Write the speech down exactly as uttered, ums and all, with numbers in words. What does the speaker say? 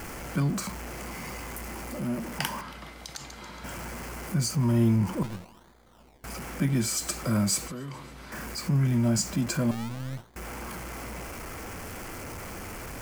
built. Uh, there's the main, oh, the biggest uh, sprue. Some really nice detail on there.